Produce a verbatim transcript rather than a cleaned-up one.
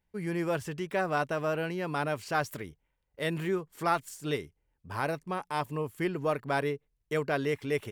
युनिभर्सिटीका वातावरणीय मानवशास्त्री एन्ड्रयू फ्लाच्सले भारतमा आफ्नो फिल्डवर्कबारे एउटा लेख लेखे।